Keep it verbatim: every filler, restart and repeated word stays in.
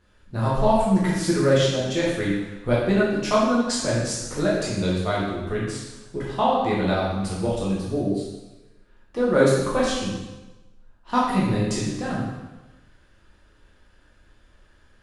Now, apart from the consideration that Geoffrey, who had been at the trouble and expense of collecting those valuable prints, would hardly have allowed them to rot on his walls, there arose the question, how came they to be damp?